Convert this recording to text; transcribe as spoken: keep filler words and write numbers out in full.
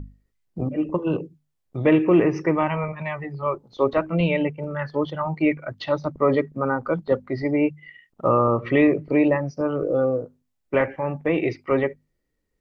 बिल्कुल बिल्कुल, इसके बारे में मैंने अभी सो, सोचा तो नहीं है, लेकिन मैं सोच रहा हूँ कि एक अच्छा सा प्रोजेक्ट बनाकर जब किसी भी फ्री फ्रीलांसर प्लेटफॉर्म पे इस प्रोजेक्ट